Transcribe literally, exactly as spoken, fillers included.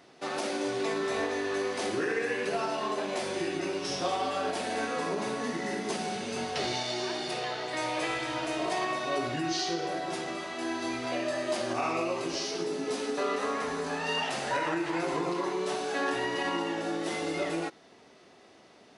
Way down inside of you, you said I love you so, and remember